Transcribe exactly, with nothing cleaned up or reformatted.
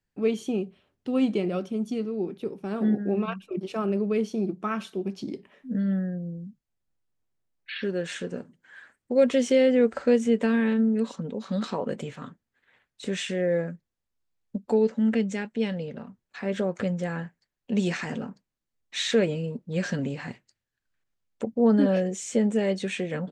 微信多一点聊天记录，就反正我我妈嗯手机上那个微信有八十多个 G。嗯，是的，是的。不过这些就是科技，当然有很多很好的地方，就是沟通更加便利了，拍照更加厉害了，摄影也很厉害。不过呢，现在就是人